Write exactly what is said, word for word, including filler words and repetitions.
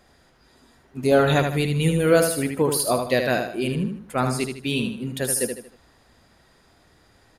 There have been numerous reports of data in transit being intercepted.